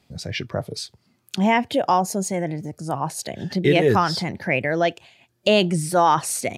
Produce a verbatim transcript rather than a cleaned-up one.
Yes, I should preface. I have to also say that it's exhausting to be it a is. content creator, like exhausting.